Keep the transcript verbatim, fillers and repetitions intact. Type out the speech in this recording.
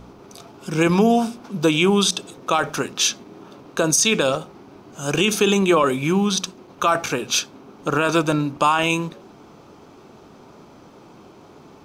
Remove the used cartridge. Consider refilling your used cartridge rather than buying